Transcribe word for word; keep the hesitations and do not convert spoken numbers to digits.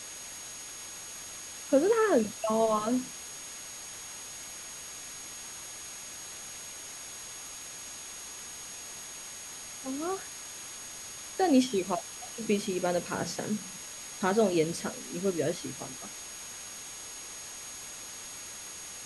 可是它很高啊。啊，但你喜欢就比起一般的爬山，爬这种岩场，你会比较喜欢吧？